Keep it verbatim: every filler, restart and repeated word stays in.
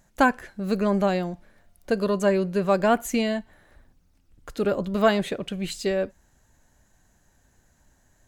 Tak wyglądają tego rodzaju dywagacje, które odbywają się oczywiście